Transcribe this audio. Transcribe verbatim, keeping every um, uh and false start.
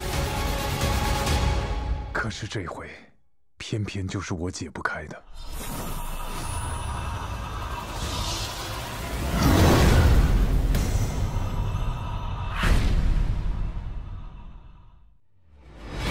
可是这回，偏偏就是我解不开的。